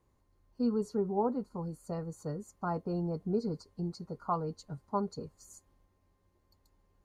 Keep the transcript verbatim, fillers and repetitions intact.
He was rewarded for his services by being admitted into the College of Pontiffs.